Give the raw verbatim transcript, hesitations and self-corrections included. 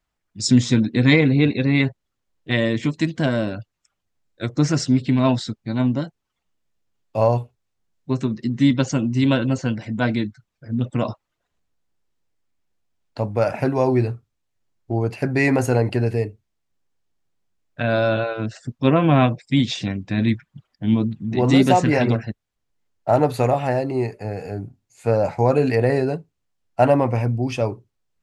بس مش القرايه اللي هي القرايه. آه شفت انت قصص ميكي ماوس والكلام ده؟ اه. كتب دي مثلا، دي مثلا بحبها جدا، بحب اقراها. طب حلو قوي ده. وبتحب ايه مثلا كده تاني؟ آه في القراءه ما فيش يعني تقريبا. هم دي والله دي بس صعب الحاجه يعني. الوحيده. انا بصراحة يعني آه، آه، في حوار القراية ده انا ما بحبوش قوي.